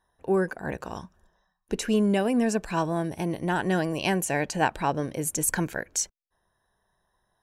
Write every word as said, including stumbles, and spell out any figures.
Org article. Between knowing there's a problem and not knowing the answer to that problem is discomfort.